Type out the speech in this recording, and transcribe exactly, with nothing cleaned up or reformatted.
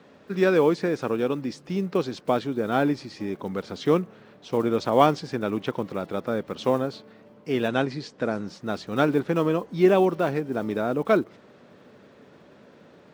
El día de hoy se desarrollaron distintos espacios de análisis y de conversación sobre los avances en la lucha contra la trata de personas, el análisis transnacional del fenómeno y el abordaje de la mirada local.